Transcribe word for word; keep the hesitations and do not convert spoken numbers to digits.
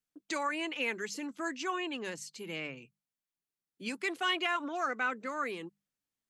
Dorian Anderson for joining us today. You can find out more about Dorian